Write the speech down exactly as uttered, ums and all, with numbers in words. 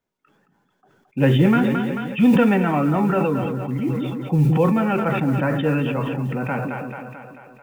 Les gemmes, juntament amb el nombre d'ous recollits, conformen el percentatge de joc completat.